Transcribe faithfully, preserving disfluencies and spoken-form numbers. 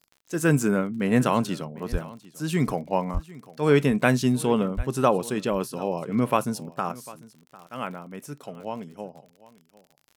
这阵子呢，每天早上起床我都这样，资讯恐慌啊，都会有一点担心说呢，不知道我睡觉的时候啊有没有发生什么大事。当然啦、啊，每次恐慌以后，